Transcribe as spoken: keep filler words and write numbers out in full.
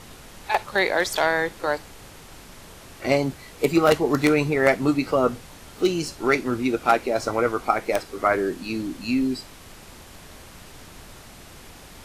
At Crate R Star, correct. And if you like what we're doing here at Movie Club, please rate and review the podcast on whatever podcast provider you use.